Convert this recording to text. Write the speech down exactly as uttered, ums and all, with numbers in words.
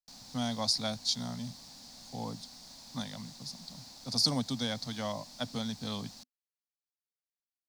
meg azt lehet csinálni, hogy... Na igen, mondjuk azt nem tudom. Tehát azt tudom, hogy tud ilyet, hogy a Apple-nél például, hogy